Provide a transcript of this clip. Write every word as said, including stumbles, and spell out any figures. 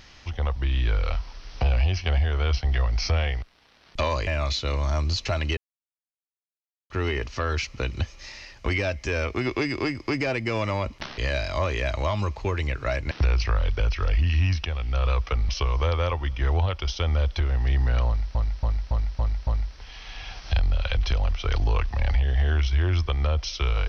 He's going to be, uh, you know, he's going to hear this and go insane. Oh, yeah, so I'm just trying to get screwy at first, but we got, uh, we, we, we, we got it going on. Yeah, oh, yeah, well, I'm recording it right now. That's right, that's right. He, he's going to nut up, and so that, that'll be good. We'll have to send that to him, email, and one, one, one, one, one, and, uh, and tell him, say, look, man, here, here's, here's the nuts, uh,